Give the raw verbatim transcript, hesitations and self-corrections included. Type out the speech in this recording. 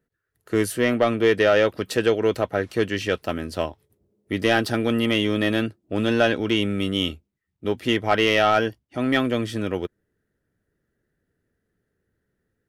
그 수행 방도에 대하여 구체적으로 다 밝혀주시었다면서 위대한 장군님의 이운에는 오늘날 우리 인민이 높이 발휘해야 할 혁명정신으로부터